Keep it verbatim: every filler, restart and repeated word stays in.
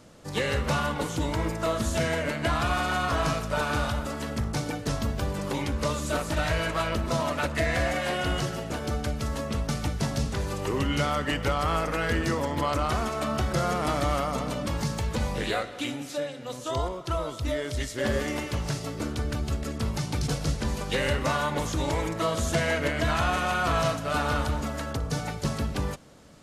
Llevamos juntos serenata, juntos hasta el balcón aquel. Tú la guitarra y yo maraca. Ella quince, nosotros dieciséis. Llevamos juntos serenata.